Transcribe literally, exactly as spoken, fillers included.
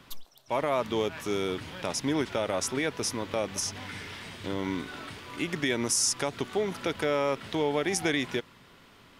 Parādot tās militārās lietas no tādas um, ikdienas skatu punkta, ka to var izdarīt. Ja